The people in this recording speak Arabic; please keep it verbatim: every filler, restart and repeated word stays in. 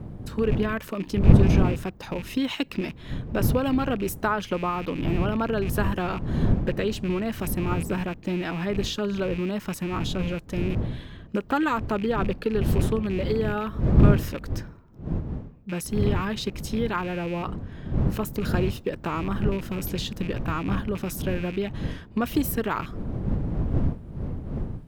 هو بيعرفوا امتى بده يرجعوا يفتحوا في حكمة، بس ولا مرة بيستعجلوا بعضهم. يعني ولا مرة الزهرة بتعيش بمنافسة مع الزهرة التانية أو هيدي الشجرة بمنافسة مع الشجرة التانية. نطلع على الطبيعة بكل الفصول منلاقيها بيرفكت، بس هي عايشة كتير على رواق. فصل الخريف بيقطع مهله، فصل الشتاء بيقطع مهله، فصل الربيع ما في سرعة.